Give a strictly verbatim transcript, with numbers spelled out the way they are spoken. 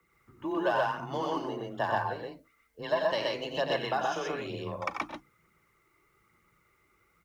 pittura monumentale e la tecnica del bassorilievo.